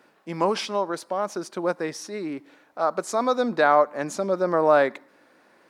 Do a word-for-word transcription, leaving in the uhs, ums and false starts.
emotional responses to what they see, uh, but some of them doubt, and some of them are like,